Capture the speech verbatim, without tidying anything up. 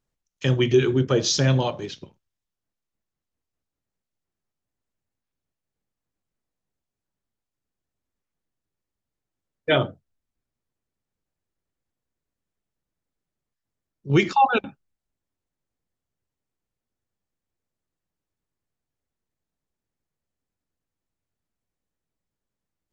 and we did we played sandlot baseball. Yeah, we call it.